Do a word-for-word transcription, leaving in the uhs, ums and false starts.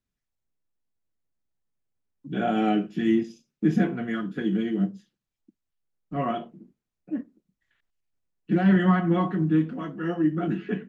No, geez, this happened to me on T V once. All right. G'day everyone, welcome to Club Everybody.